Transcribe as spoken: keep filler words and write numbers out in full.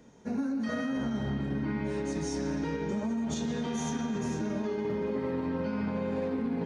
세상이 너무 재밌었어.